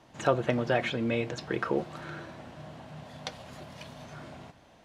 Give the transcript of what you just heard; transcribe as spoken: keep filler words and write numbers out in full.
That's how the thing was actually made. That's pretty cool.